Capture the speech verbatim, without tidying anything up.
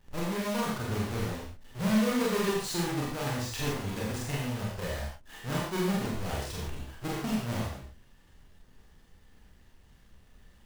A remarkable girl. Remember the little silver-priced turkey that was standing up there? Not the little-priced turkey, the big one.